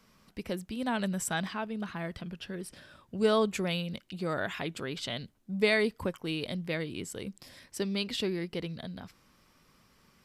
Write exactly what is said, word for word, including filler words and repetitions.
because being out in the sun, having the higher temperatures will drain your hydration very quickly and very easily. So make sure you're getting enough.